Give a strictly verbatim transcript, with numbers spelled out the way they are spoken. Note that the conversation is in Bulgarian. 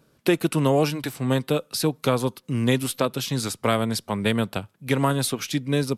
тъй като наложените в момента се оказват недостатъчни за справяне с пандемията. Германия съобщи днес за